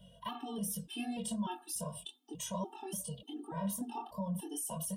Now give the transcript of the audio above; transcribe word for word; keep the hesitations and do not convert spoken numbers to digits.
Apple is superior to Microsoft, the troll posted and grabbed some popcorn for the subsequent